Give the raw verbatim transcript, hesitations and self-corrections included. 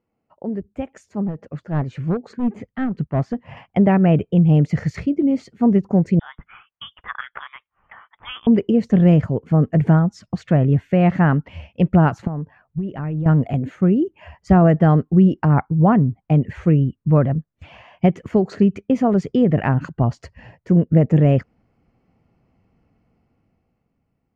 om de tekst van het Australische volkslied aan te passen en daarmee de inheemse geschiedenis van dit continent om de eerste regel van Advance Australia Fair gaan. In plaats van We are young and free zou het dan We are one and free worden. Het volkslied is al eens eerder aangepast. Toen werd de regel